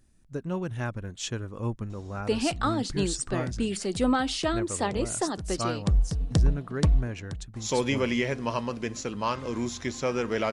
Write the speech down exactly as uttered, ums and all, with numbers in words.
that no inhabitant should have opened a lattice हैं आज news पर पीर से जुमा शाम साढ़े सात बजे। सऊदी वली अहद मोहम्मद बिन सलमान और रूस के सदर